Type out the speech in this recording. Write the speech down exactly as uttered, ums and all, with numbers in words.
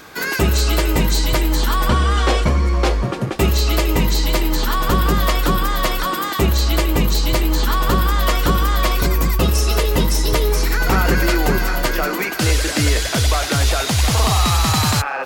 All the viewers shall witness today as Badman shall fall.